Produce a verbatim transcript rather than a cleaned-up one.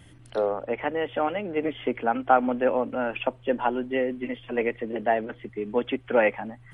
তো এখানে এসে অনেক জিনিস শিখলাম, তার মধ্যে সবচেয়ে ভালো যে জিনিসটা লেগেছে যে ডাইভার্সিটি, বৈচিত্র্য এখানে।